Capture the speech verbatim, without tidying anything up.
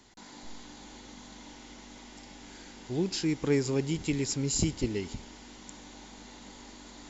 лучшие производители смесителей